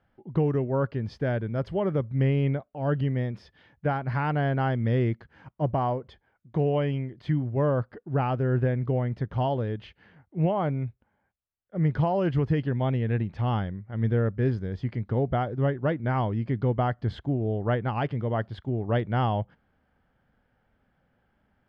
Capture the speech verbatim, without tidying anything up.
go to work instead. And that's one of the main arguments that Hannah and I make about going to work rather than going to college. One, I mean, college will take your money at any time. I mean, they're a business. You can go back right right now. You could go back to school right now. I can go back to school right now.